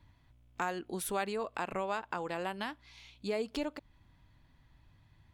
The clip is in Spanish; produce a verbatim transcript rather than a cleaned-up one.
al usuario arroba auralana y ahí quiero que